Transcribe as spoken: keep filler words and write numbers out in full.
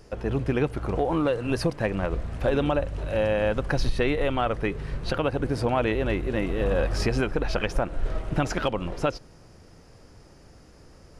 runtii laga fikiro oo la soo taagnaado faa'iido male dadka shisheeye ee maaragtay shaqada ka dhigtay Soomaaliya inay inay siyaasadda ka dhex shaqeystaan intaan iska qabanno